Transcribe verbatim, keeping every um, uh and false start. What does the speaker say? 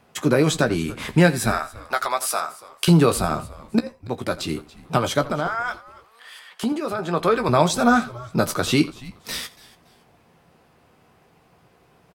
宿題をしたり、宮城さん、中松さん、金城さんで僕たち楽しかったな。金城さん家のトイレも直したな。懐かしい。